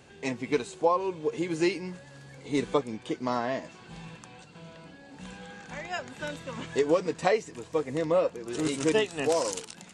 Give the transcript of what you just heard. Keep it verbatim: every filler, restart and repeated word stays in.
And if he could have swallowed what he was eating, he'd have fucking kicked my ass. Hurry up, the sun's coming. It wasn't the taste that was fucking him up. It was, it was he couldn't thickness. swallow it.